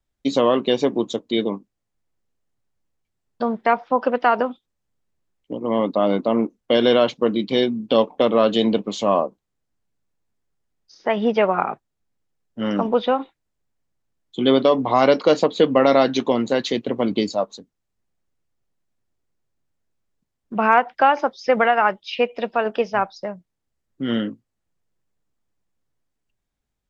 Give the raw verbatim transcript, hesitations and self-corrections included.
ये सवाल कैसे पूछ सकती है तुम? तुम टफ होके बता दो। चलो मैं बता देता हूँ। पहले राष्ट्रपति थे डॉक्टर राजेंद्र प्रसाद। सही जवाब। तुम हम्म। पूछो। चलिए बताओ, भारत का सबसे बड़ा राज्य कौन सा है क्षेत्रफल के हिसाब से? भारत का सबसे बड़ा राज्य क्षेत्रफल के हिसाब से। हम्म।